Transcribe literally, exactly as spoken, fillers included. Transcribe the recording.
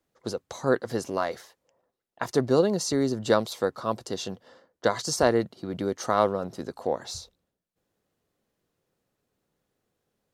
was a part of his life. After building a series of jumps for a competition, Josh decided he would do a trial run through the course.